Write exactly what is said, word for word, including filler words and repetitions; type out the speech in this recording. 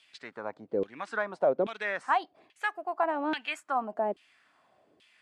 していただいておりますライムスター歌丸です。はい、さあここからはゲストを迎え